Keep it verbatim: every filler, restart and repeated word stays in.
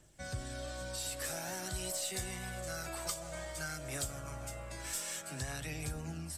시간이 지나고 나면 나를 용서